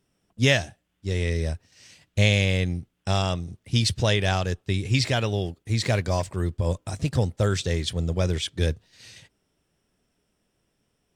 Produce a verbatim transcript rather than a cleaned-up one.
Yeah, yeah, yeah, yeah. And um, he's played out at the. He's got a little. He's got a golf group. I think on Thursdays when the weather's good.